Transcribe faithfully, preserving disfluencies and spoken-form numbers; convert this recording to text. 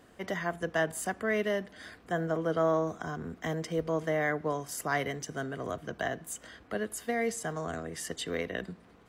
to have the beds separated, then the little um, end table there will slide into the middle of the beds, but it's very similarly situated.